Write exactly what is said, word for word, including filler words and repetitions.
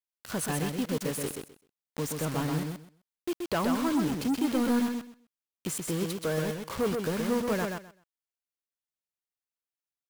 خسارے کی وجہ سے اس کا بانی ٹاؤن ہال میٹنگ کے دوران اسٹیج پر کھل کر رو پڑا۔